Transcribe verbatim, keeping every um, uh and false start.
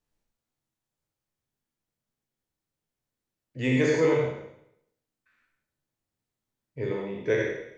¿Y en qué escuela? En la Unitec.